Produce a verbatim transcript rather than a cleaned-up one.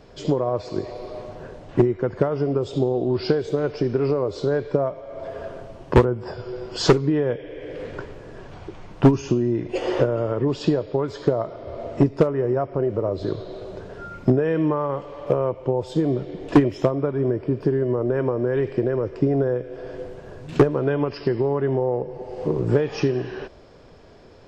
smo rasli. I kad kažem da smo u šest najjačih država sveta, pored Srbije, tu su i e, Rusija, Poljska, Italija, Japan i Brazil. Nema e, po svim tim standardima i kriterijima, nema Amerike, nema Kine, nema Nemačke, govorimo o većim